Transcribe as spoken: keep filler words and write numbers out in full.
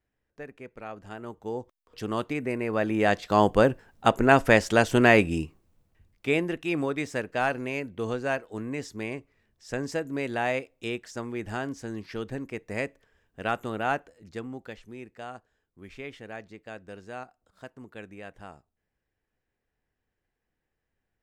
उत्तर के प्रावधानों को चुनौती देने वाली याचिकाओं पर अपना फैसला सुनाएगी। केंद्र की मोदी सरकार ने दो हज़ार उन्नीस में संसद में लाए एक संविधान संशोधन के तहत रातों रात जम्मू कश्मीर का विशेष राज्य का दर्जा खत्म कर दिया था।